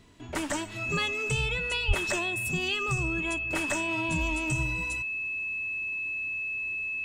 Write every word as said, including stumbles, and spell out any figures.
मंदिर में जैसे मूरत है।